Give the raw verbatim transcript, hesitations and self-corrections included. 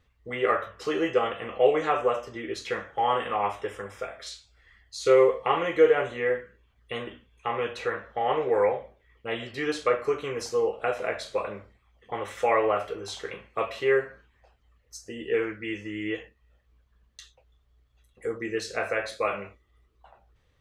we are completely done, and all we have left to do is turn on and off different effects. So I'm going to go down here and I'm going to turn on whirl. Now you do this by clicking this little F X button on the far left of the screen. Up here, it's the it would be the it would be this F X button.